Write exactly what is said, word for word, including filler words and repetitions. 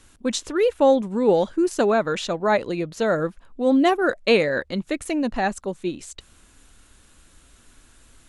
which threefold rule whosoever shall rightly observe will never err in fixing the Paschal feast.